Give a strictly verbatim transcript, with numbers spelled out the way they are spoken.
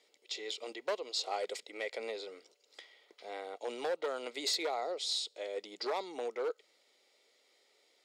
which is on the bottom side of the mechanism. Uh, on modern V C Rs, uh, the drum motor